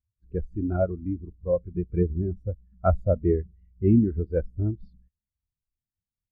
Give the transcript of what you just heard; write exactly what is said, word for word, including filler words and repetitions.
que assinaram o livro próprio de presença, a saber, Enio José Santos,